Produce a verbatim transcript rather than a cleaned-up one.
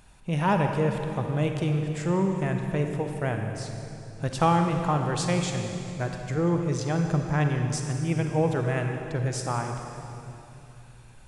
He had a gift of making true and faithful friends, a charm in conversation that drew his young companions and even older men to his side.